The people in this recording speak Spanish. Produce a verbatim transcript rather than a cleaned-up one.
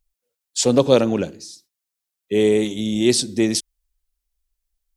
Son dos cuadrangulares. Eh, y es de